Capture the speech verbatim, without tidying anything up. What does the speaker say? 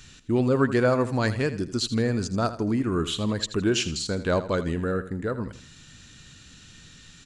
You will never get out of my head that this man is not the leader of some expedition sent out by the American government.